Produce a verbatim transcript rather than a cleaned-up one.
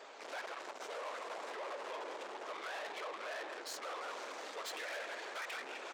Back up, forward, you're on a blow. The man, your man, smell him. What's in your head? Back on you.